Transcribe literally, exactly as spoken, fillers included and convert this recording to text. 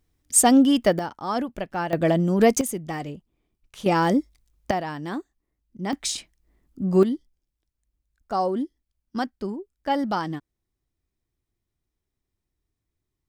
ಸಂಗೀತದ ಆರು ಪ್ರಕಾರಗಳನ್ನು ರಚಿಸಿದ್ದಾರೆ: ಖ್ಯಾಲ್, ತರಾನಾ, ನಕ್ಶ್, ಗುಲ್, ಕೌಲ್ ಮತ್ತು ಕಲ್ಬಾನಾ.